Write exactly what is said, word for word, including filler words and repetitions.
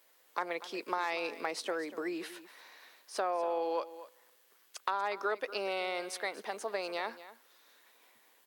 I'm going to keep my, my story brief. So I grew up in Scranton, Pennsylvania.